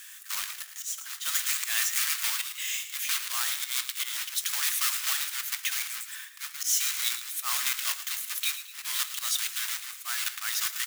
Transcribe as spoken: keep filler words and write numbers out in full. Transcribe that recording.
Come on, it's, it's another thing, guys. Anybody, if you buy it and just hold it for one year, for two years, you will see that you found it up to fifty dollars plus. We can find the price of it.